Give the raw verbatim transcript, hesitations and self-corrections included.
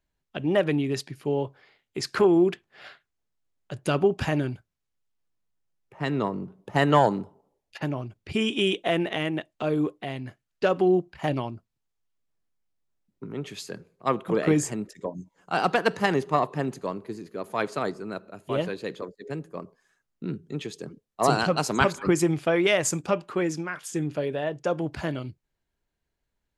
I never knew this before. It's called a double pennon. Pennon. Pennon. Pennon. P E N N O N. Double pennon. Interesting. I would call it a pentagon. I, I bet the pen is part of pentagon because it's got five sides, and that five side shape's obviously a pentagon. Hmm, interesting. I like that. Pub, That's a maths pub quiz info. Yeah, some pub quiz maths info there. Double pennon.